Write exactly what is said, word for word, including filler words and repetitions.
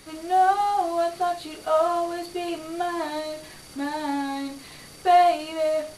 And no, I thought you'd always be mine, mine, baby.